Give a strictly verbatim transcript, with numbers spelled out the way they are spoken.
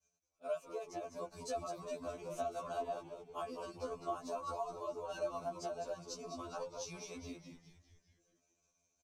रस्त्याच्या चौकीच्या बाजूने गाडी चालवणाऱ्या आणि नंतर माझ्यावर हॉर्न वाजवणाऱ्या वाहन चालकांची मला चीड येते.